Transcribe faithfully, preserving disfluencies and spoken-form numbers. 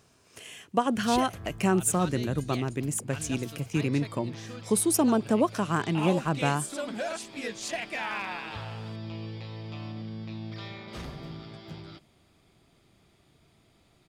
بعضها كان صادم لربما بالنسبة للكثير منكم، خصوصاً من توقع أن يلعب